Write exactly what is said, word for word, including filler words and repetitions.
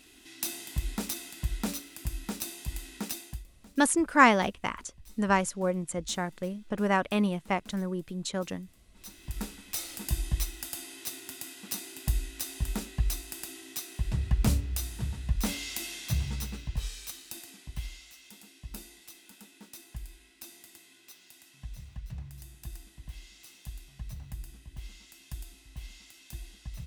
"Mustn't cry like that," the vice warden said sharply, but without any effect on the weeping children.